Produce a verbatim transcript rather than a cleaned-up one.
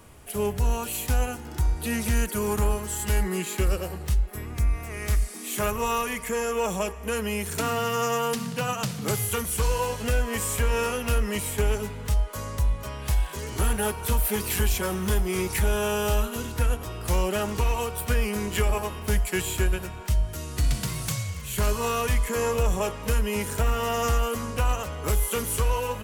تو باشه دیگه درست نمیشه، شبایی که باهات نمیخندم اصلا صبح نمیشه نمیشه. من حتی فکرشم نمیکردم کارم بات به اینجا بکشه، شبایی که باهات نمیخندم اصلا صبح